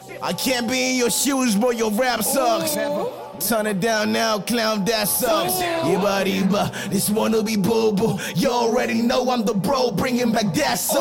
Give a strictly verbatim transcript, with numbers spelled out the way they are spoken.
I can't be in your shoes, boy, your rap sucks. Turn it down now, clown, that sucks. Yeah, buddy, but this one will be boo-boo. You already know I'm the bro, bringing back that sucks.